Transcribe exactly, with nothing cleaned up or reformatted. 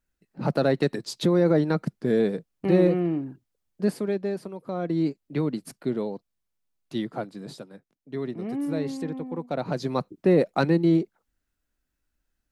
働いてて、父親がいなくて、うで、んうん。で、それでその代わり料理作ろうっていう感じでしたね。料理うーの手伝いしてるところん。から始まって、姉に